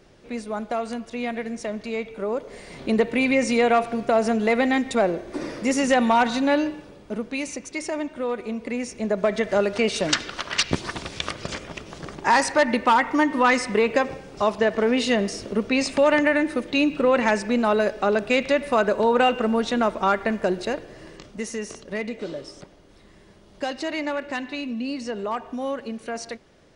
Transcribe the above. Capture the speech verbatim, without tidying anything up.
one thousand three hundred seventy-eight crore in the previous year of two thousand eleven and twelve. This is a marginal rupees sixty-seven crore increase in the budget allocation. As per department-wise breakup of the provisions, rupees four hundred fifteen crore has been allo allocated for the overall promotion of art and culture. This is ridiculous. Culture in our country needs a lot more infrastructure.